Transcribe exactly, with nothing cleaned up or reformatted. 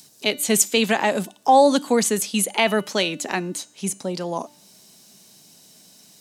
It's his favourite out of all the courses he's ever played, and he's played a lot.